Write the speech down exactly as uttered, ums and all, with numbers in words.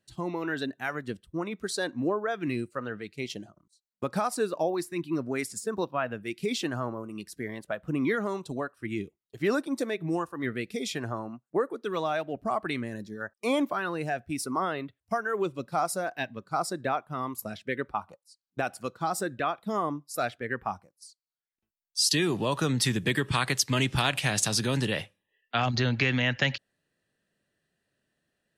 homeowners an average of twenty percent more revenue from their vacation homes. Vacasa is always thinking of ways to simplify the vacation home owning experience by putting your home to work for you. If you're looking to make more from your vacation home, work with the reliable property manager, and finally have peace of mind, partner with Vacasa at vacasa.com slash biggerpockets. That's vacasa.com slash biggerpockets. Stu, welcome to the Bigger Pockets Money Podcast. How's it going today? I'm doing good, man. Thank you.